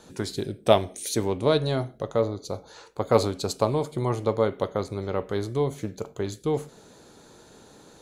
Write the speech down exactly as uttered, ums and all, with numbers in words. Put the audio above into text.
То есть там всего два дня показывается. Показывать остановки можно добавить, показывать номера поездов, фильтр поездов.